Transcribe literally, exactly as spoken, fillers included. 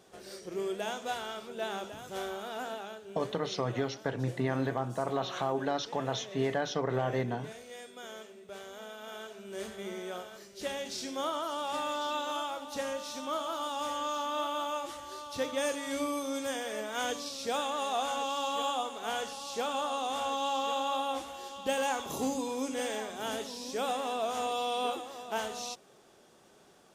Otros hoyos permitían levantar las jaulas con las fieras sobre la arena.